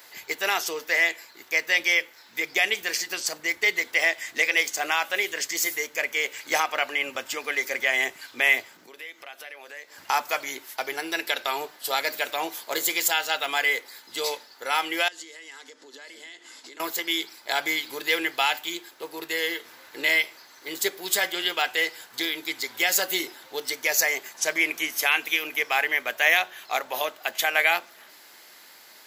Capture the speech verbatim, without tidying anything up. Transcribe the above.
इतना सोचते हैं। कहते हैं कि वैज्ञानिक दृष्टि से सब देखते ही देखते हैं, लेकिन एक सनातनी दृष्टि से देख करके यहाँ पर अपनी इन बच्चियों को लेकर के आए हैं। मैं गुरुदेव प्राचार्य महोदय आपका भी अभिनंदन करता हूँ, स्वागत करता हूँ। और इसी के साथ साथ हमारे जो राम निवास जी हैं, यहाँ के पुजारी हैं, इन्होंने भी अभी गुरुदेव ने बात की तो गुरुदेव ने इनसे पूछा जो जो बातें, जो इनकी जिज्ञासा थी वो जिज्ञासाएं सभी इनकी शांत की, उनके बारे में बताया और बहुत अच्छा लगा।